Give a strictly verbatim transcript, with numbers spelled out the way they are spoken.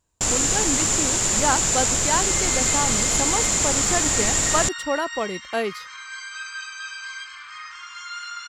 हुनकर मृत्यु या पदत्याग के दशामे समस्त परिषदकेँ पद छोड़य पड़ैत अछि।